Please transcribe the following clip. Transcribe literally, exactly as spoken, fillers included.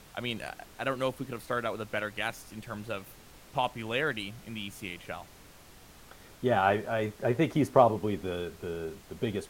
I mean, I don't know if we could have started out with a better guest in terms of popularity in the E C H L. Yeah, I, I, I think he's probably the, the, the biggest